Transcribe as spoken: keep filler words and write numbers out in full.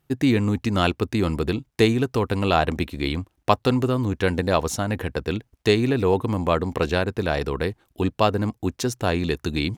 ആയിരത്തി എണ്ണൂറ്റി നാല്പത്തിയൊമ്പതിൽ തേയിലത്തോട്ടങ്ങൾ ആരംഭിക്കുകയും പത്തൊൻപതാം നൂറ്റാണ്ടിന്റെ അവസാനഘട്ടത്തിൽ തേയില ലോകമെമ്പാടും പ്രചാരത്തിലായതോടെ ഉൽപ്പാദനം ഉച്ചസ്ഥായിയിലെത്തുകയും ചെയ്തു.